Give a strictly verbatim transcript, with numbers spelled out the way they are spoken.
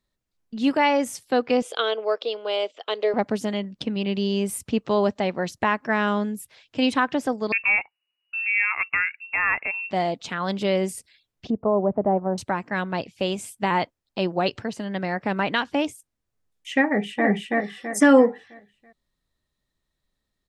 you guys focus on working with underrepresented communities, people with diverse backgrounds. Can you talk to us a little bit about the challenges people with a diverse background might face that a white person in America might not face? Sure, sure, sure, sure. So